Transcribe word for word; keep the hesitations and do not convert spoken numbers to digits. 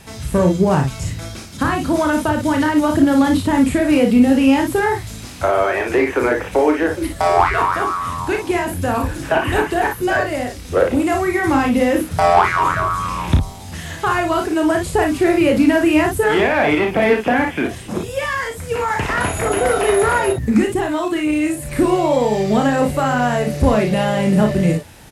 For what? Hi, Cool one oh five point nine. Welcome to Lunchtime Trivia. Do you know the answer? Uh, indecent exposure. Good guess, though. That's not it. Right. We know where your mind is. Hi, welcome to Lunchtime Trivia. Do you know the answer? Yeah, he didn't pay his taxes. Yes, you are absolutely right. Good time oldies. Cool one oh five point nine helping you.